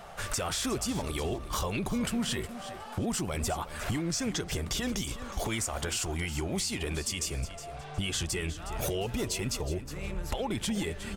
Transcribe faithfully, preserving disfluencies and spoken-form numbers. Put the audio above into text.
加射击网游横空出世，无数玩家涌向这片天地，挥洒着属于游戏人的激情。一时间火遍全球，堡垒之夜